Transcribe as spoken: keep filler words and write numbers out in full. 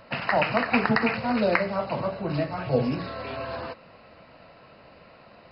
ขอบพระคุณทุกๆท่านเลยนะครับขอบพระคุณนะครับผม